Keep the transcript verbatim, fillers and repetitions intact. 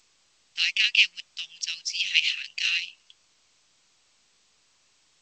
大家嘅活動就只係行街